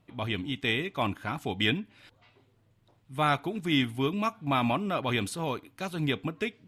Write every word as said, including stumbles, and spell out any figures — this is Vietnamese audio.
bảo hiểm y tế còn khá phổ biến. Và cũng vì vướng mắc mà món nợ bảo hiểm xã hội, các doanh nghiệp mất tích